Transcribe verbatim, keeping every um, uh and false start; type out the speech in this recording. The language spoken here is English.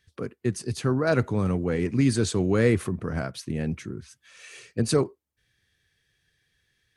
but it's it's heretical in a way. It leads us away from perhaps the end truth. And so